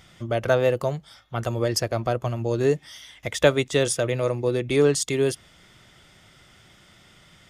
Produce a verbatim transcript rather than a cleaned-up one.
பெட்டராகவே இருக்கும் மற்ற மொபைல்ஸை கம்பேர் பண்ணும்போது. எக்ஸ்ட்ரா ஃபீச்சர்ஸ் அப்படின்னு வரும்போது டியூவல் ஸ்டீரியோ